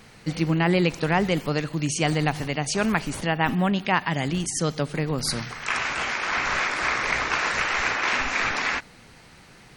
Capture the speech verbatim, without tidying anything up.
El Tribunal Electoral del Poder Judicial de la Federación, magistrada Mónica Aralí Soto Fregoso.